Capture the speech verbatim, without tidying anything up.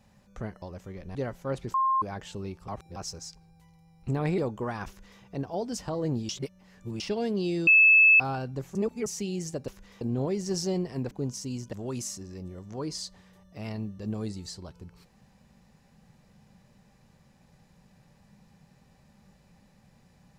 print roll, I forget now. Did it first before you actually process. Now here your graph, and all this telling you, we're showing you uh, the frequencies that the, the noise is in, and the frequencies the voice is in, your voice, and the noise you've selected.